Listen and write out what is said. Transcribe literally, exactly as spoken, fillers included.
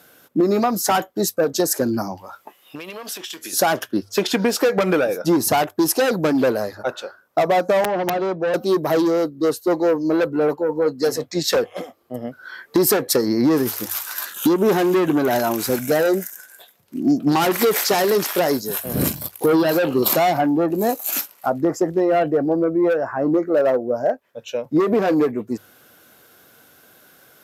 Minimum साठ piece purchase करना होगा। मिनिमम सिक्सटी पीस साठ पीस सिक्सटी पीस का एक बंडल आएगा जी, साठ पीस का एक बंडल आएगा। अच्छा, अब आता हूँ हमारे बहुत ही भाइयों दोस्तों को, मतलब लड़कों को, जैसे टी शर्ट टी शर्ट चाहिए, ये देखिए, ये भी हंड्रेड में लाया हूँ sir, guarantee market challenge price है। कोई अगर देता है हंड्रेड में, आप देख सकते हैं यहाँ डेमो में भी हाईनेक लगा हुआ है। अच्छा, ये भी हंड्रेड रुपीज।